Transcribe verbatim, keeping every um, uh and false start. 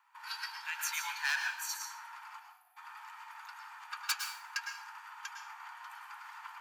Let's see what happens.